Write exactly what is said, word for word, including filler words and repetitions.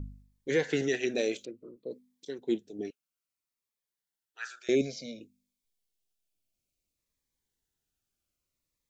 Eu já fiz minha renda extra, então tô tranquilo também. Mas o deles, assim,